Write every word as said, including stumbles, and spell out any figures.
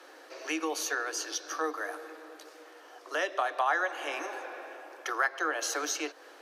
Legal Services Program, led by Byron Hing, Director and Associate